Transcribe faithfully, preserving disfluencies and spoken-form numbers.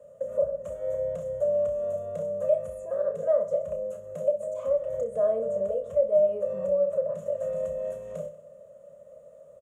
It's not magic. It's tech designed to make your day more productive.